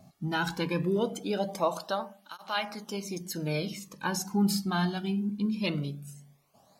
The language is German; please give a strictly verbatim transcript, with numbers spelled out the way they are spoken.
Nach der Geburt ihrer Tochter arbeitete sie zunächst als Kunstmalerin in Chemnitz.